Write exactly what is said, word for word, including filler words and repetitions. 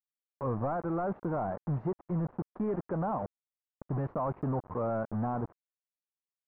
Waarde luisteraar, u zit in het verkeerde kanaal. Tenminste, als je nog uh, naar de